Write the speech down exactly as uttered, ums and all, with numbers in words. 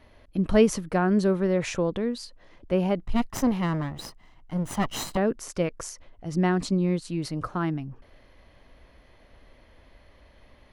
In place of guns over their shoulders, they had picks and hammers, and such stout sticks as mountaineers use in climbing.